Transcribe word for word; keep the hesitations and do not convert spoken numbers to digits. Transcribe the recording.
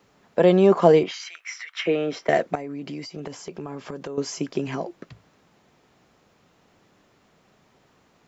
But a new college seeks to change that by reducing the stigma for those seeking help.